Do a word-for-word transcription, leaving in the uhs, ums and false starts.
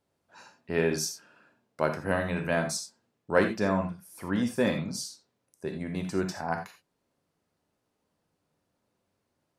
is by preparing in advance, write down three things that you need to attack